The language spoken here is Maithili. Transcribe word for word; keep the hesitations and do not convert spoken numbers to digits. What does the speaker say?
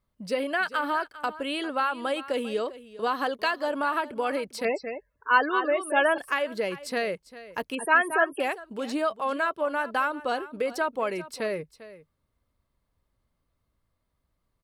जहिना अहाँक अप्रिल वा मई कहियौ वा हल्का गर्माहट बढ़ैत छै, आलूमे सड़न आबि जाइत छै आ किसानसबकेँ बुझियौ औना पौना दाम पर बेचय पड़ैत छै।